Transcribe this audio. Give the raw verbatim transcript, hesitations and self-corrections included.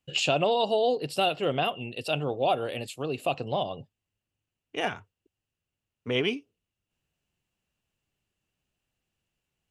channel a hole, it's not through a mountain, it's underwater, and it's really fucking long. Yeah. Maybe.